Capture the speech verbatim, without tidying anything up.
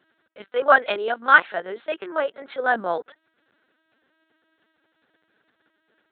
If they want any of my feathers, they can wait until I molt.